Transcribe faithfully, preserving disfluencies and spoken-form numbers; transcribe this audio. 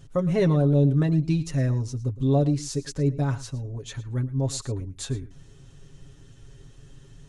From him I learned many details of the bloody six-day battle which had rent Moscow in two.